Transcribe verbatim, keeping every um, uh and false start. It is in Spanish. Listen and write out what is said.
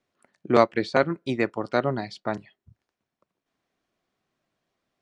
Lo apresaron y deportaron a España.